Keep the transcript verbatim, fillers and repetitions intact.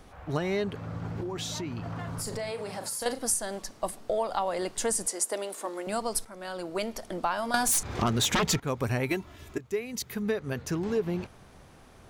land or sea. Today we have thirty percent of all our electricity stemming from renewables, primarily wind and biomass. On the streets of Copenhagen, the Danes' commitment to living